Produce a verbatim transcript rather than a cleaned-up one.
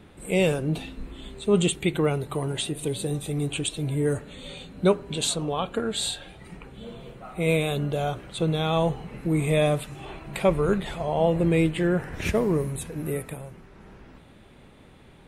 And so we'll just peek around the corner, see if there's anything interesting here. Nope, just some lockers. And uh, so now we have covered all the major showrooms at NeoCon.